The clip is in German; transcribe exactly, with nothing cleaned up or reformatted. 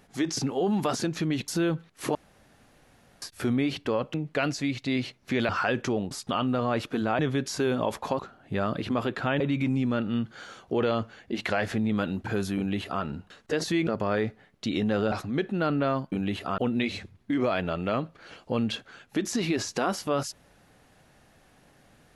Witzen um, was sind für mich für mich dort ganz wichtig, viele Haltung. Ein anderer, ich beleidige Witze auf Koch, ja, ich mache keine Beleidige niemanden oder ich greife niemanden persönlich an. Deswegen dabei die innere miteinander persönlich an und nicht übereinander. Und witzig ist das, was